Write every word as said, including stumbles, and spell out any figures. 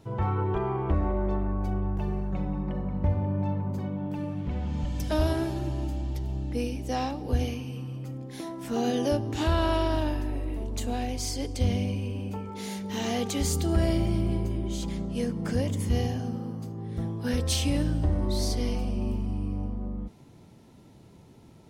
Don't be that way. Fall apart twice a day. I just wish you could feel what you say.